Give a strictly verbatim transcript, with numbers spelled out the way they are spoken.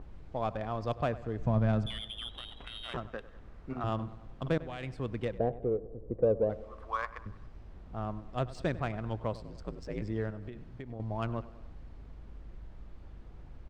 five hours. I played through five hours. But um, I've been waiting sort of to get back to it just because like with work. And, um, I've just been playing Animal Crossing just because it's easier and a bit, bit more mindless.